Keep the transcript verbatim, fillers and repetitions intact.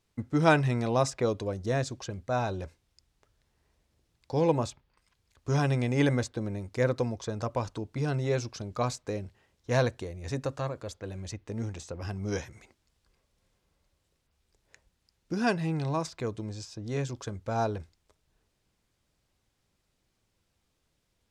Pyhän hengen laskeutuvan Jeesuksen päälle. Kolmas, Pyhän hengen ilmestyminen kertomukseen tapahtuu pian Jeesuksen kasteen jälkeen ja sitä tarkastelemme sitten yhdessä vähän myöhemmin. Pyhän hengen laskeutumisessa Jeesuksen päälle